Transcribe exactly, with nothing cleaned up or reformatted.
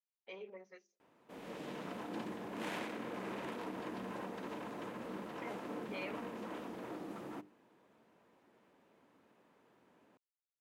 Ei, mas esse... é porque eu...